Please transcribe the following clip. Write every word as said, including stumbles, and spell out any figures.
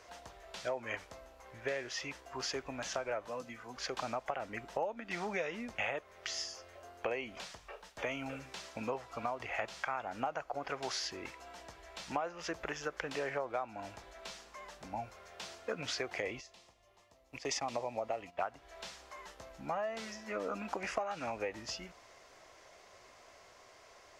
É o mesmo. Velho, se você começar gravando, divulgue seu canal para amigos. Ó, oh, me divulgue aí. Raps Play. Tem um, um novo canal de rap. Cara, nada contra você. Mas você precisa aprender a jogar a mão. Mão? Eu não sei o que é isso. Não sei se é uma nova modalidade. Mas eu, eu nunca ouvi falar não, velho. Se